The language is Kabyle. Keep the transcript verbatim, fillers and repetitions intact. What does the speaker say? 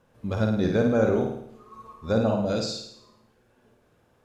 Mhenni d amaru, d aneɣmas.